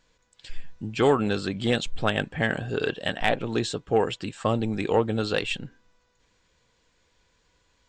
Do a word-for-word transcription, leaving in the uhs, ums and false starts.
Jordan is against Planned Parenthood and actively supports defunding the organization.